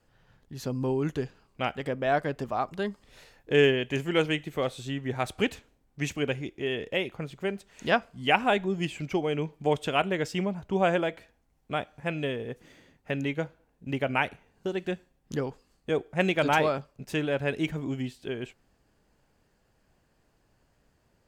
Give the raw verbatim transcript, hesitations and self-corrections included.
ligesom måle det. Nej. Jeg kan mærke, at det er varmt, ikke? Øh, det er selvfølgelig også vigtigt for os at sige, at vi har sprit. Vi spritter he- øh, af konsekvent. Ja. Jeg har ikke udvist symptomer endnu. Vores tilrettelægger Simon, du har heller ikke. Nej, han, øh, han nikker, nikker nej. Hedder det ikke det? Jo. Jo, han nikker det nej til, at han ikke har udvist øh,